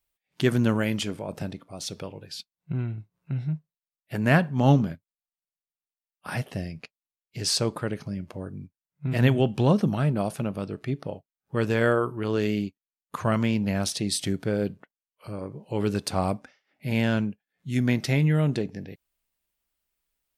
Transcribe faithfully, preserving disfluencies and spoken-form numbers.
given the range of authentic possibilities. Mm-hmm. And that moment, I think, is so critically important. Mm-hmm. And it will blow the mind often of other people where they're really crummy, nasty, stupid, uh, over the top, and you maintain your own dignity.